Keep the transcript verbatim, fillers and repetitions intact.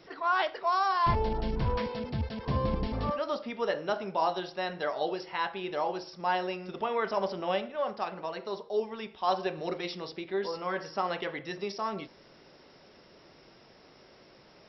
Stay quiet, stay quiet. You know those people that nothing bothers them, they're always happy, they're always smiling, to the point where it's almost annoying? You know what I'm talking about, like those overly positive motivational speakers? Well, in order to sound like every Disney song, you